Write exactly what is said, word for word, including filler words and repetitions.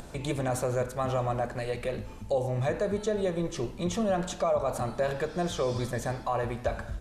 Იგი վնասազերծման ժամանակն է եկել, ով ում հետ է վիճել եւ ինչու։ Ինչու նրանք չկարողացան տեղ գտնել շոու բիզնեսյան արևի տակ։